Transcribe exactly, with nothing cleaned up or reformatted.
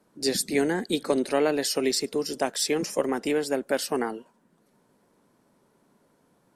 Gestiona i controla les sol·licituds d'accions formatives del personal.